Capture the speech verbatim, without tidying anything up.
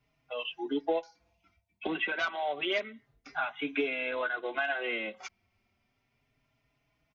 su grupo, funcionamos bien, así que bueno, con ganas de